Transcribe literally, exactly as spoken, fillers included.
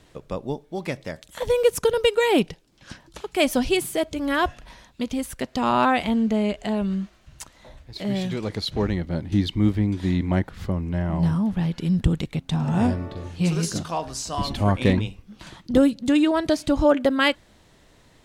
But, but we'll we'll get there. I think it's going to be great. Okay, so he's setting up with his guitar and the... Um, uh, we should do it like a sporting event. He's moving the microphone now. Now right into the guitar. And, uh, Here so this is called the song for Amy. Do, do you want us to hold the mic?